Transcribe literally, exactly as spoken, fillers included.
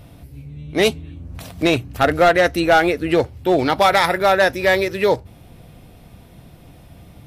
Ni. Ni, harga dia tiga ringgit tujuh. Tu, nampak dah harga dia tiga ringgit tujuh.